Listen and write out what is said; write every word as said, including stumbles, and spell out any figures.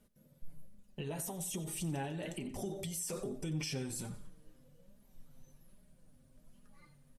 L'ascension finale est propice aux puncheuses.